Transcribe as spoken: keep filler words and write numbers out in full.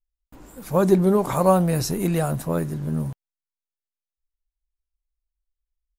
فوائد البنوك حرام يا سائلي عن فوائد البنوك.